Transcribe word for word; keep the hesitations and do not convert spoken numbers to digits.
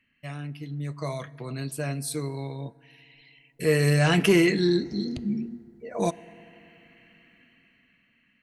E anche il mio corpo, nel senso, eh, anche il, il- ho